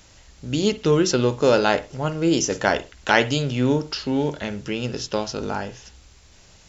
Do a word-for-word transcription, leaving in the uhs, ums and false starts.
Be it tourist or local alike, one way is a guide, guiding you through and bringing the stores alive.